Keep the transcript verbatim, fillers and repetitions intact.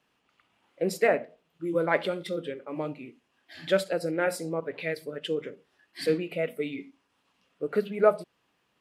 Instead, we were like young children among you, just as a nursing mother cares for her children, so we cared for you. Because we loved you.